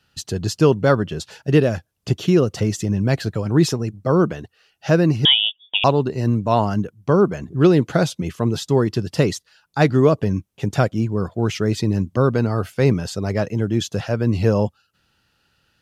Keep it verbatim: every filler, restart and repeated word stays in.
to distilled beverages. I did a tequila tasting in Mexico, and recently bourbon. Heaven Hill bottled in bond bourbon really impressed me from the story to the taste. I grew up in Kentucky, where horse racing and bourbon are famous, and I got introduced to Heaven Hill